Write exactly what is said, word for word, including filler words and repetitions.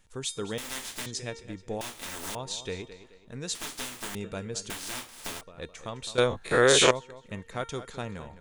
First, the rankings had to be bought in a raw state, and this was done for me by Mister at Tromsø, Kirk, and Kautokeino.